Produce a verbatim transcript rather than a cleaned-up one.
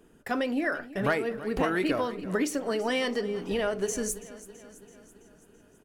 coming here. I mean, right. we've, we've had Rico. people recently land, and, you know, this is